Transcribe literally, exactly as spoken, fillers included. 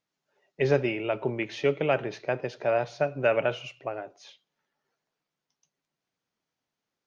És a dir, la convicció que l'arriscat és quedar-se de braços plegats.